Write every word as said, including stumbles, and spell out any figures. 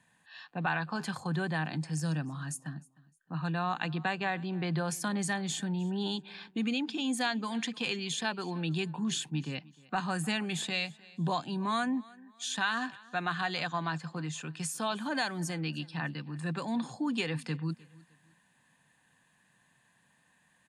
و برکات خدا در انتظار ما هستند. و حالا اگه برگردیم به داستان زن شونیمی، میبینیم که این زن به اونچه که الیشع به اون میگه گوش میده و حاضر میشه با ایمان شهر و محل اقامت خودش رو که سالها در اون زندگی کرده بود و به اون خو گرفته بود